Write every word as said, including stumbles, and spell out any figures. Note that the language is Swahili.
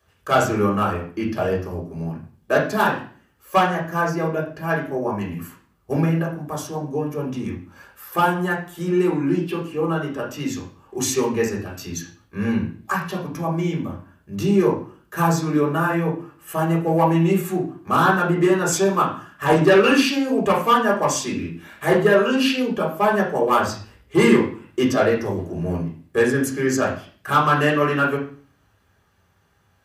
kazi ulionayo italetwa hukumuni. Daktari, fanya kazi ya udaktari kwa uaminifu. Umeenda kumpasua mgonjwa, ndio. Fanya kile ulichokiona ni tatizo, usiongeze tatizo. Mm. Acha kutoa mimba, ndio. Kazi ulionayo fanya kwa uaminifu, maana Biblia inasema haijalishi utafanya kwa siri, haijalishi utafanya kwa wazi, hiyo italetwa hukumuni. Penzi msikilizaji, kama neno linavyo